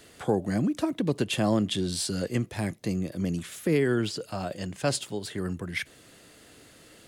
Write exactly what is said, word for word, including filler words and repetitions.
program, we talked about the challenges uh, impacting many fairs uh, and festivals here in British